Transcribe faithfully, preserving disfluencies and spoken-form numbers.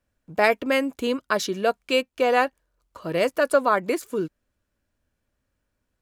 Batman theme आशिल्लो cake केल्यार खरेंच ताचो वाडदीस फुलतलो.